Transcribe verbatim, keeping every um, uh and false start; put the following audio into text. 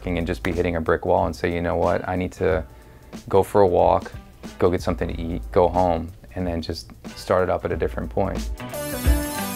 and just be hitting a brick wall and say, you know what, I need to go for a walk, go get something to eat, go home, and then just start it up at a different point.